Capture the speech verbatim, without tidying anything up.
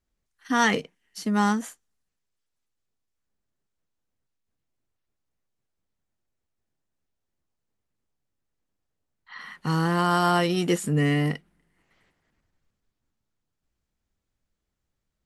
はい、します。ああ、いいですね。